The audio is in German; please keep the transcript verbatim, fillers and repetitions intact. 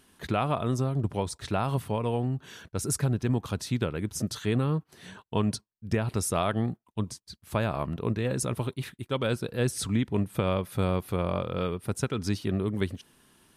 klare Ansagen, du brauchst klare Forderungen. Das ist keine Demokratie da. Da gibt es einen Trainer und der hat das Sagen und Feierabend. Und er ist einfach, ich, ich glaube, er ist, er ist zu lieb und ver, ver, ver, äh, verzettelt sich in irgendwelchen